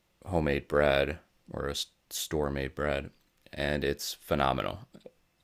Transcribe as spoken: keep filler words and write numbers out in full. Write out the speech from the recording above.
homemade bread or a store-made bread, and it's phenomenal.